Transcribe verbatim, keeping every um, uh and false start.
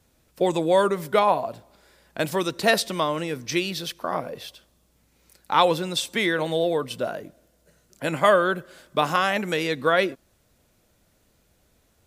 for the Word of God, and for the testimony of Jesus Christ. I was in the Spirit on the Lord's day, and heard behind me a great